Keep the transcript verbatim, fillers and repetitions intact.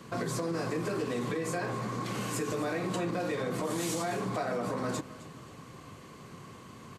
La persona dentro de la empresa se tomará en cuenta de forma igual para la formación